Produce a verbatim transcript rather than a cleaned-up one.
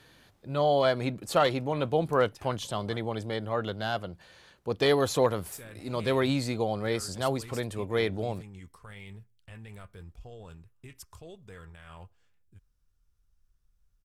No, um, he sorry, he'd won the bumper at Punchestown, then he won his maiden hurdle at Navan. But they were sort of, you know, they were easy-going races. Now he's put into a grade one. Ukraine, ending up in Poland. It's cold there now.